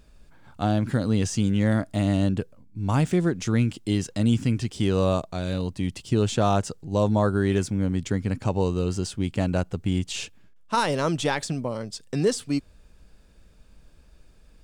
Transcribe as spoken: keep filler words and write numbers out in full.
I'm currently a senior, and my favorite drink is anything tequila. I'll do tequila shots, love margaritas. I'm going to be drinking a couple of those this weekend at the beach. Hi, and I'm Jackson Barnes, and this week